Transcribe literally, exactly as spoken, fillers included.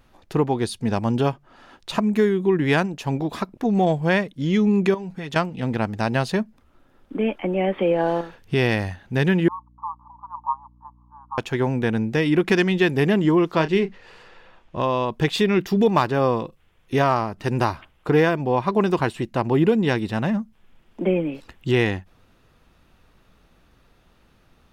들어보겠습니다. 먼저 참교육을 위한 전국 학부모회 이윤경 회장 연결합니다. 안녕하세요. 네, 안녕하세요. 예, 내년 이월부터 청소년 방역 패스가 적용되는데 이렇게 되면 이제 내년 이월까지 어, 백신을 두 번 맞아야 된다. 그래야 뭐 학원에도 갈 수 있다. 뭐 이런 이야기잖아요. 네. 예.